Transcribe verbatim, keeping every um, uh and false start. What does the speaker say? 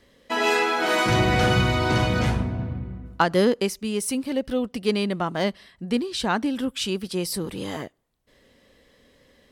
අද S B S Sinhala ප්‍රවෘත්ති ගෙනෙන මම දිනේෂ් ආදිල් රුක්ෂී විජේසූරිය.